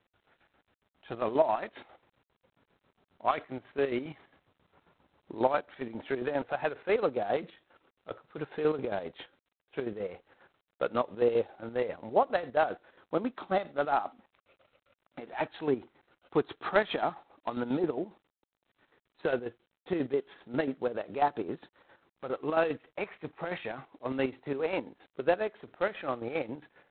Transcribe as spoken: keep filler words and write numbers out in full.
to the light, I can see light fitting through there. And if I had a feeler gauge, I could put a feeler gauge through there, but not there and there. And what that does, when we clamp that up, it actually puts pressure on the middle so the two bits meet where that gap is, but it loads extra pressure on these two ends. But that extra pressure on the ends